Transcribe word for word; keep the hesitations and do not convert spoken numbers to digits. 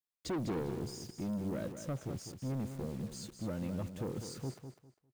Two girls in red topless uniforms running after a soap.